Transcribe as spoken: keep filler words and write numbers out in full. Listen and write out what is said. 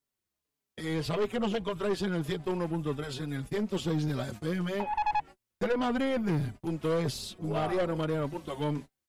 Eh, Sabéis que nos encontráis en el ciento uno punto tres, en el ciento seis de la F M, telemadrid punto es, wow. mariano mariano punto com